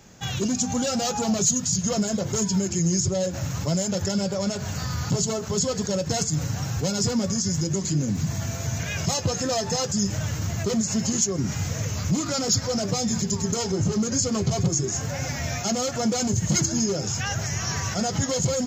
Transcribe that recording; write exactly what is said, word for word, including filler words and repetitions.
Tulichukulia na watu wa masuti sijua wanaenda benchmarking Israel, wanaenda Canada, wanapaswa paswa tu karatasi, wanasema this is the document. Hapa kila wakati constitution, mtu anashikwa na bangi kitu kidogo for medicinal purposes, anawekwa ndani fifty years, anapigwa fine